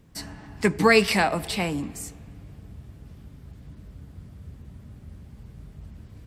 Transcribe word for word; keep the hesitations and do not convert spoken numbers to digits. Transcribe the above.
The breaker of chains.